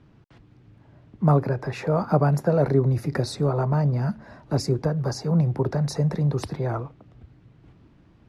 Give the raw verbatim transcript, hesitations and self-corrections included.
Malgrat això, abans de la reunificació alemanya, la ciutat va ser un important centre industrial.